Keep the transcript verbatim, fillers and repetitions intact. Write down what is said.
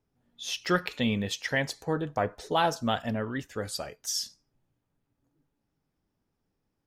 Strychnine is transported by plasma and erythrocytes.